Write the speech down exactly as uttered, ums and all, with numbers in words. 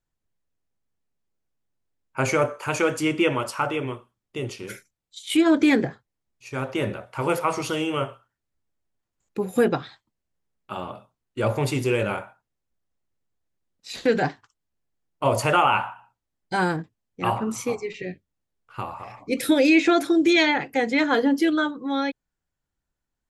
它需要它需要接电吗？插电吗？电池需要电的，需要电的，它会发出声音吗？不会吧？啊、遥控器之类的。是的，哦，猜到啦！嗯，遥控器就好，是好，好，好，好，一通一说通电，感觉好像就那么